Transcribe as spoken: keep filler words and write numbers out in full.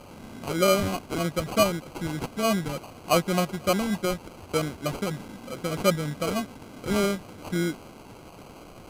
Allora la persona si risponde automaticamente con la sua, con la sua ventana e si